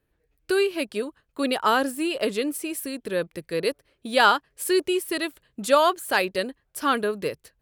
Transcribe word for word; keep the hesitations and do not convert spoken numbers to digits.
تُہۍ ہیٚکِو کُنہِ عارضی ایجنسی سۭتۍ رٲبطہٕ کٔرِتھ یا سۭتی صرف جاب سائٹن ژھانٛڑو دِتھ۔